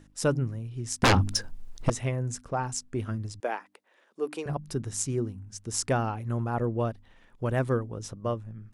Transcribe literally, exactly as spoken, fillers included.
Suddenly he stopped, his hands clasped behind his back, looking up to the ceilings, the sky, no matter what, whatever was above him.